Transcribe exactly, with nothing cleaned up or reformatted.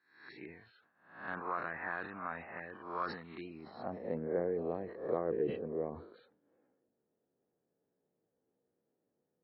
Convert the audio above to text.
Yes, and what I had in my head was indeed something very like garbage and rocks.